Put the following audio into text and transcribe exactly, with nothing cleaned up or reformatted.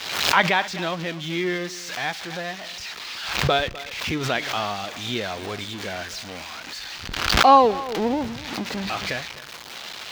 I got to know him years after that, but he was like, uh, yeah, what do you guys want? Oh, ooh, okay. Okay.